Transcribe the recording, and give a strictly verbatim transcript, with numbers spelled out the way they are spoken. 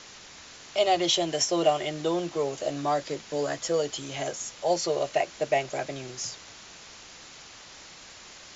In addition, the slowdown in loan growth and market volatility has also affected the bank revenues.